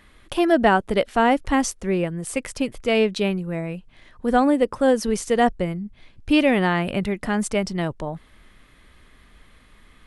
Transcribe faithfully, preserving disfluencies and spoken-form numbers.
came about that at five past three on the sixteenth day of January, with only the clothes we stood up in, Peter and I entered Constantinople.